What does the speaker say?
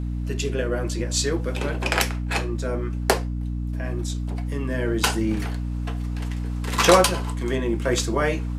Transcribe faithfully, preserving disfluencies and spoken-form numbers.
to jiggle it around to get a seal, but and um, and in there is the charger, conveniently placed away.